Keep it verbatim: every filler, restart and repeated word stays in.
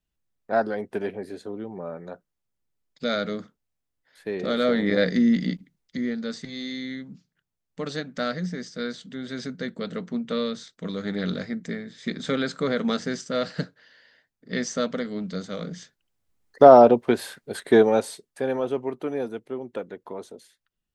Ah, la inteligencia sobrehumana. Claro, Sí, toda la vida. son. Y, y, y viendo así porcentajes, esta es de un sesenta y cuatro punto dos. Por lo general, la gente sí- suele escoger más esta, esta pregunta, ¿sabes? Claro, pues es que más, tiene más oportunidades de preguntarle cosas.